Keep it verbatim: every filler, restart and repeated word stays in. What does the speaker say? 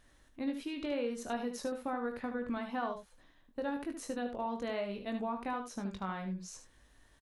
In a few days I had so far recovered my health that I could sit up all day and walk out sometimes.